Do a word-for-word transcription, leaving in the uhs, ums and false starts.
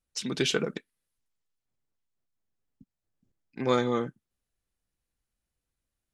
Timothée Chalamet. Ouais, ouais.